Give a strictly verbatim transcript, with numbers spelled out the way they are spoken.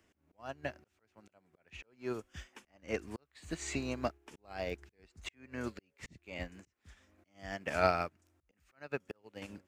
one, the first one that I'm about to show you, and it looks to seem like there's two new leak skins, and uh, in front of a building